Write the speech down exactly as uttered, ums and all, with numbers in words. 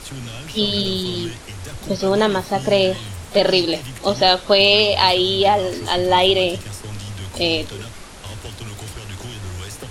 y pues hubo una masacre terrible. O sea, fue ahí al, al aire. Eh,